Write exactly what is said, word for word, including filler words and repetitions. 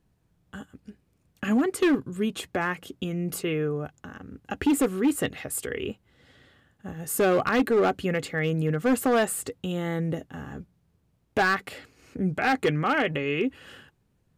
Um, I want to reach back into um, a piece of recent history. Uh, so I grew up Unitarian Universalist, and uh, back back in my day,